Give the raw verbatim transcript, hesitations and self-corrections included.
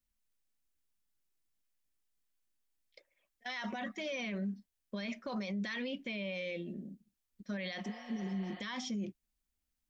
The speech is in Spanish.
No, y aparte, podés comentar, viste, el- sobre la trama, los detalles